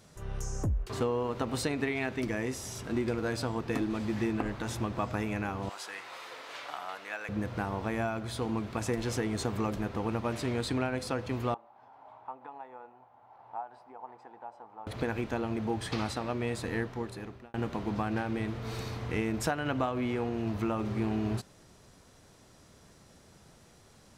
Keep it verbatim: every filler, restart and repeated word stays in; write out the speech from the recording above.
So, tapos na yung training natin guys. Andito na tayo sa hotel, magdi-dinner, tapos magpapahinga na ako kasi uh, nilalagnat na ako. Kaya gusto ko magpasensya sa inyo sa vlog na to. Kung napansin nyo, simula nag-start yung vlog hanggang ngayon, halos di ako nagsalita sa vlog. Pinakita lang ni Bogs kung nasan kami, sa airport, sa aeroplano, pagbaba namin. And sana nabawi yung vlog, yung